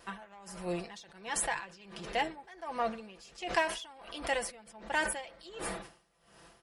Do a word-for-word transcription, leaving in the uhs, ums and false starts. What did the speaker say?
na rozwój naszego miasta, a dzięki temu będą mogli mieć ciekawszą, interesującą pracę i